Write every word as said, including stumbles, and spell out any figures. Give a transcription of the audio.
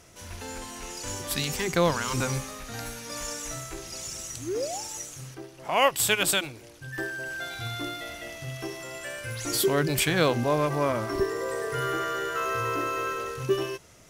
So you can't go around him. Halt, citizen! Sword and shield, blah blah blah.